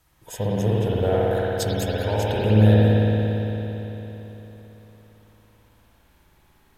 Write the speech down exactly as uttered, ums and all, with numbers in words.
von Württemberg zum Verkauf der Domäne.